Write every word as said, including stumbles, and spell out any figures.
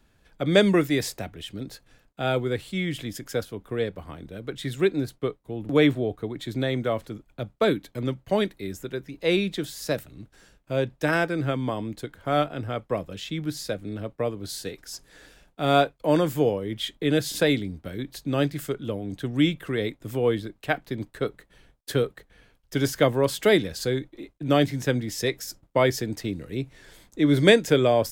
a member of the establishment uh, with a hugely successful career behind her. But she's written this book called Wave Walker, which is named after a boat. And the point is that at the age of seven, her dad and her mum took her and her brother, she was seven, her brother was six, uh, on a voyage in a sailing boat, ninety foot long, to recreate the voyage that Captain Cook took to discover Australia. So nineteen seventy-six, bicentenary. It was meant to last